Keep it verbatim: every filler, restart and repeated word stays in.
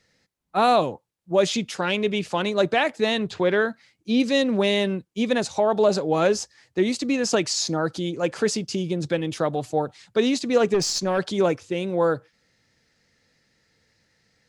oh, was she trying to be funny? Like back then, Twitter, even when, even as horrible as it was, there used to be this like snarky, like Chrissy Teigen's been in trouble for it, but it used to be like this snarky like thing where